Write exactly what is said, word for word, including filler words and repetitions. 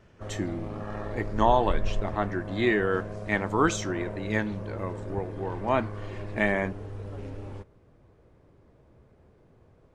to acknowledge the hundred-year anniversary of the end of World War One, and